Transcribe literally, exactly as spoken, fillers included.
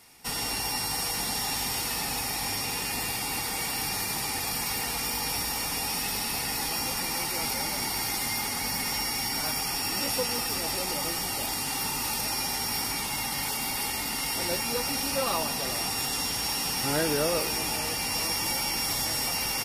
说不出来，还没得意思。那几个不记得了，我觉得。哎，别了。